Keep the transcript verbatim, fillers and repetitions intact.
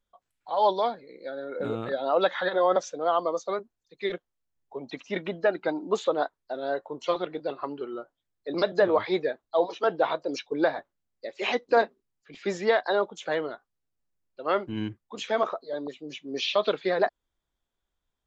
اه والله يعني ال- اه. يعني اقول لك حاجه، انا وانا في ثانويه عامه مثلا افتكر كنت كتير جدا. كان بص، انا انا كنت شاطر جدا الحمد لله. الماده اه. الوحيده او مش ماده حتى، مش كلها، يعني في حته في الفيزياء انا ما كنتش فاهمها. تمام. ما امم. كنتش فاهمها خ- يعني مش مش مش شاطر فيها لا.